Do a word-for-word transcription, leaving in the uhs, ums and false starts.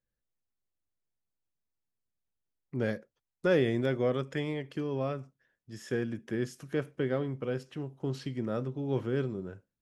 Né? Daí ainda agora tem aquilo lá de C L T, se tu quer pegar um empréstimo consignado com o governo, né?